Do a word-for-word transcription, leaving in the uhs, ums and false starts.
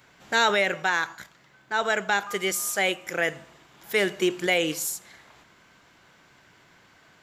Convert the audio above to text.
Now we're back. Now we're back to this sacred, filthy place.